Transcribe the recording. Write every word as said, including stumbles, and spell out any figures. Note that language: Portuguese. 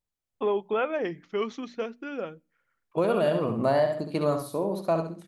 Loucura, velho. Foi um sucesso danado. Pô, eu lembro, na época que lançou, os caras tudo